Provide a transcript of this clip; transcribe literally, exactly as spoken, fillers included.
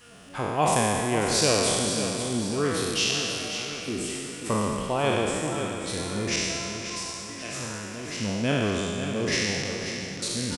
How often we ourselves use words is from pliable forms of emotion, emotional members of emotional experience.